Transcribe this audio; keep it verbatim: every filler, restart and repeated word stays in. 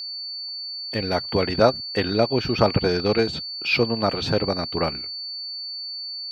En la actualidad el lago y sus alrededores son una reserva natural.